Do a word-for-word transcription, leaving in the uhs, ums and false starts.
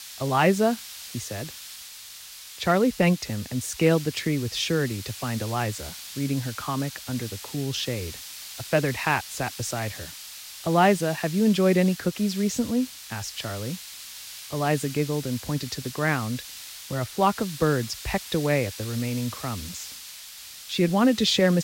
"Eliza," he said. Charlie thanked him and scaled the tree with surety to find Eliza, reading her comic under the cool shade. A feathered hat sat beside her. "Eliza, have you enjoyed any cookies recently?" asked Charlie. Eliza giggled and pointed to the ground, where a flock of birds pecked away at the remaining crumbs. She had wanted to share Miss